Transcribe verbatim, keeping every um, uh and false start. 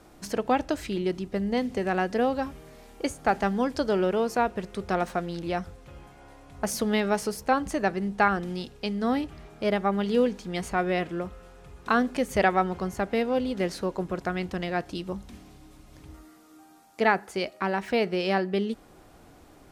Il nostro quarto figlio dipendente dalla droga è stata molto dolorosa per tutta la famiglia. Assumeva sostanze da vent'anni e noi eravamo gli ultimi a saperlo, anche se eravamo consapevoli del suo comportamento negativo. Grazie alla fede e al bellissimo